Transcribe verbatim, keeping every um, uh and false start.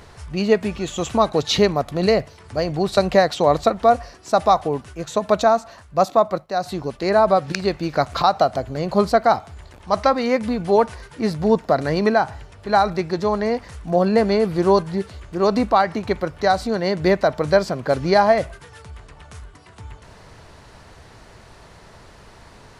BJP की सुषमा को छः मत मिले। वहीं बूथ संख्या एक सौ अड़सठ पर सपा को एक सौ पचास, बसपा प्रत्याशी को तेरह व बीजेपी का खाता तक नहीं खुल सका, मतलब एक भी वोट इस बूथ पर नहीं मिला। फिलहाल दिग्गजों ने मोहल्ले में विरोधी विरोधी पार्टी के प्रत्याशियों ने बेहतर प्रदर्शन कर दिया है।